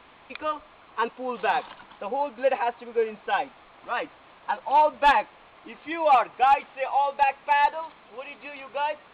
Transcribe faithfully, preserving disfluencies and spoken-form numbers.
Vertical and pull back. The whole blade has to be going inside, right? And all back. If you are guys say all back paddle, what do you do, you guys?